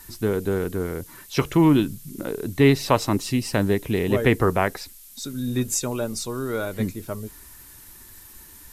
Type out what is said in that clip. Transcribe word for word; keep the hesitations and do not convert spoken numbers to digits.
de, de, de surtout dès soixante-six avec les, les ouais. paperbacks. L'édition Lancer avec mm. les fameux